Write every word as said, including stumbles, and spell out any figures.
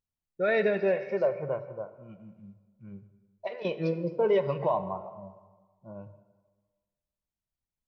对对对，是的，是的，是的，嗯嗯嗯嗯。哎，你你你涉猎很广嘛？嗯嗯